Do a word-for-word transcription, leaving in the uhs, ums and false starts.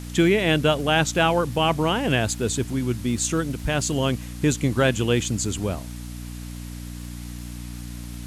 to you. And uh, last hour, Bob Ryan asked us if we would be certain to pass along his congratulations as well.